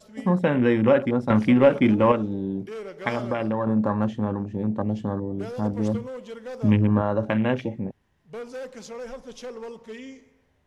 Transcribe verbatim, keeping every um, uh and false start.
مثلا زي دلوقتي، مثلا في دلوقتي اللي هو الحاجات بقى اللي هو الانترناشونال ومش الانترناشونال والحاجات دي، مش ما دخلناش احنا.